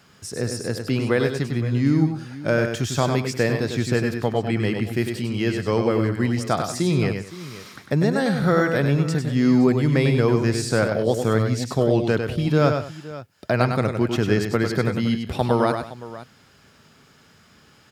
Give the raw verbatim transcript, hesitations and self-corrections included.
As, as being relatively new uh, to some extent, as you said, it's probably maybe fifteen years ago where we really start seeing it. And then I heard an interview, and you may know this uh, author, he's called uh, Peter, and I'm going to butcher this, but it's going to be Pomerat.